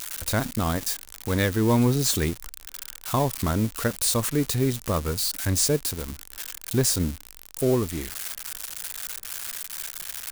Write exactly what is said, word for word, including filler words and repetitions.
But at night, when everyone was asleep, Halfman crept softly to his brothers and said to them, "Listen, all of you.